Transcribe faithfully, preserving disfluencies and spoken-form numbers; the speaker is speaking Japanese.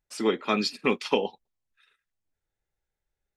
すごい感じたのと